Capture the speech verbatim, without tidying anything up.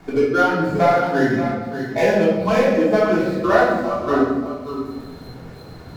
the ground is saturated, and the plant is under stress